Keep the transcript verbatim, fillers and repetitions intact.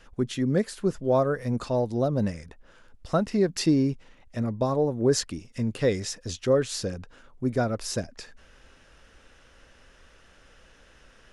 which you mixed with water and called lemonade, plenty of tea, and a bottle of whiskey, in case, as George said, we got upset.